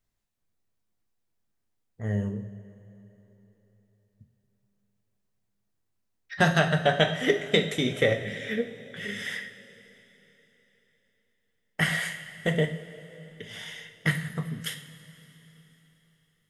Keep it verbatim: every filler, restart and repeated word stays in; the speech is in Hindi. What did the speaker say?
Ừ. ठीक है।